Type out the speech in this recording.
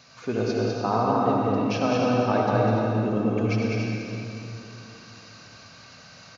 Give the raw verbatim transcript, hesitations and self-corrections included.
für das Verfahren der Mitentscheidung weiterhin ihre Unterstützung.